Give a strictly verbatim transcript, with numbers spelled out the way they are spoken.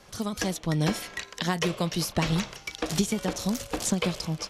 quatre-vingt-treize point neuf, Radio Campus Paris, dix-sept heures trente, cinq heures trente.